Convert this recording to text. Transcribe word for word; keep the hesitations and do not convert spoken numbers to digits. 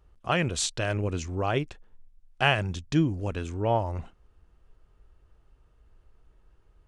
I understand what is right and do what is wrong.